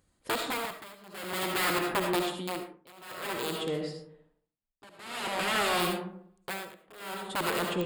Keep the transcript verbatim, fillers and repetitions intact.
Fish manufacturers are known by the privileged few in their own interests, but by and large, are for each other's interests.